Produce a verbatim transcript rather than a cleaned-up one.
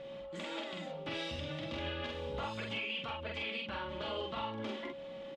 Bop-a-dee, bop-a-dee, bumble bop.